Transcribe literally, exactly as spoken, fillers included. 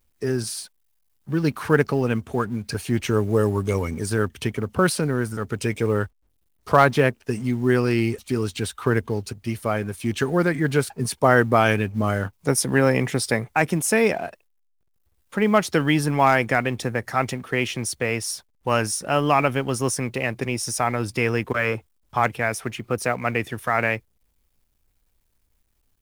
is really critical and important to future of where we're going? Is there a particular person, or is there a particular project that you really feel is just critical to DeFi in the future, or that you're just inspired by and admire? That's really interesting. I can say uh, pretty much the reason why I got into the content creation space was a lot of it was listening to Anthony Sassano's Daily Gwei podcast, which he puts out Monday through Friday.